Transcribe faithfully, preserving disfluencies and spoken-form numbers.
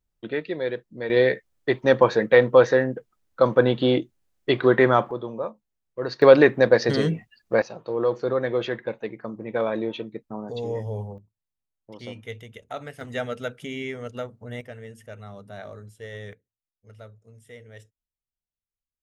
के कि मेरे मेरे इतने परसेंट, टेन परसेंट कंपनी की इक्विटी मैं आपको दूंगा, और उसके बदले इतने पैसे हम्म। चाहिए, वैसा। तो वो लोग फिर वो नेगोशिएट करते हैं कि कंपनी का वैल्यूएशन कितना होना ओ चाहिए, हो हो वो सब। ठीक है ठीक है, अब मैं समझा। मतलब कि मतलब उन्हें कन्विंस करना होता है और उनसे मतलब उनसे इन्वेस्ट